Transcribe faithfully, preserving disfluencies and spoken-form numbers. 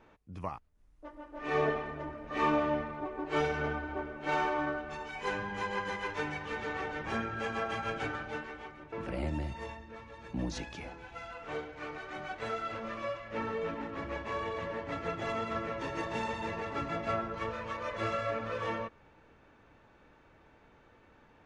два. Vreme muzike.